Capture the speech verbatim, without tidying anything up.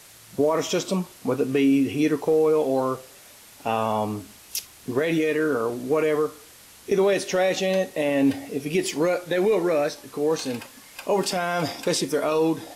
water system, whether it be heater coil or um, radiator or whatever. Either way, it's trash in it, and if it gets rust, they will rust, of course, and over time, especially if they're old,